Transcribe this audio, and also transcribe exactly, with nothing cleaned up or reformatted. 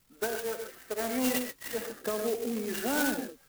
даже в стране тех, кого унижают,